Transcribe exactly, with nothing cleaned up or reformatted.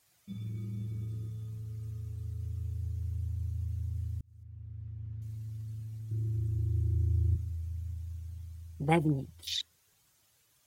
Wewnicz.